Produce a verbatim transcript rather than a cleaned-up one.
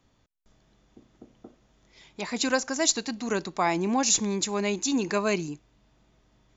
я хочу рассказать что ты дура тупая не можешь мне ничего найти не говори